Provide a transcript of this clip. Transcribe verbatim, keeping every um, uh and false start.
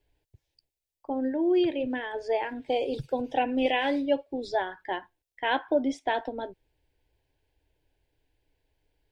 Con lui rimase anche il contrammiraglio Kusaka, capo di Stato maggiore.